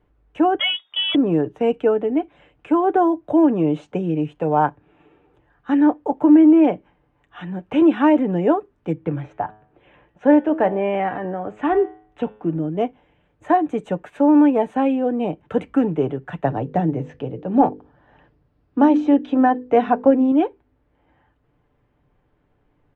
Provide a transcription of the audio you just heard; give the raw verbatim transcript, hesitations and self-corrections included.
共同購入、生協でね、共同購入している人は、あのお米ね、あの手に入るのよって言ってました。それとかね、あの産直のね、産地直送の野菜をね、取り組んでいる方がいたんですけれども、毎週決まって箱にね、